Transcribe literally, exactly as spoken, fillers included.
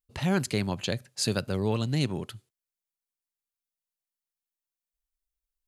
parent game object so that they're all enabled.